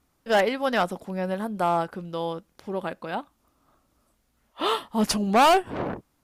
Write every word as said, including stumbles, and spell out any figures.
가 일본에 와서 공연을 한다. 그럼 너 보러 갈 거야? 아, 정말?